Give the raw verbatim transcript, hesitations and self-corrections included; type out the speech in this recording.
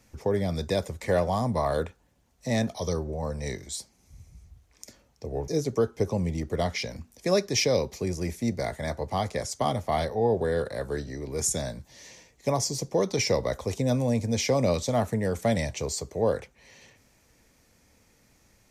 reporting on the death of Carole Lombard, and other war news. The World is a Brick Pickle Media production. If you like the show, please leave feedback on Apple Podcasts, Spotify, or wherever you listen. You can also support the show by clicking on the link in the show notes and offering your financial support.